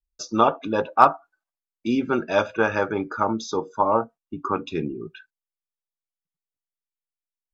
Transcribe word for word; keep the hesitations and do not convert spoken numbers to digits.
must not let up, even after having come so far, he continued.